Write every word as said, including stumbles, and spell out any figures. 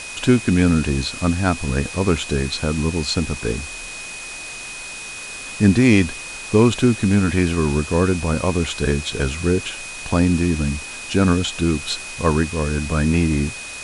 Two communities, unhappily, other states had little sympathy. Indeed, those two communities were regarded by other states as rich, plain-dealing, generous dupes are regarded by needy,